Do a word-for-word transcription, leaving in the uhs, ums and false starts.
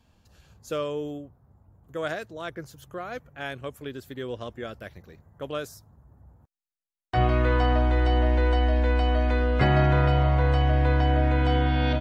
So go ahead, like and subscribe, and hopefully this video will help you out technically. God bless.